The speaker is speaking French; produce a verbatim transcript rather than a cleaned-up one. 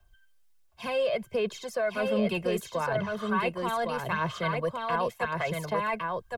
Hey, it's Paige DeSorbo hey, from Giggly Squad. High quality fashion without the price tag. Without the